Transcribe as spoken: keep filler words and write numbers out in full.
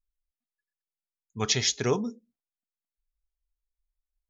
משה שטרוב?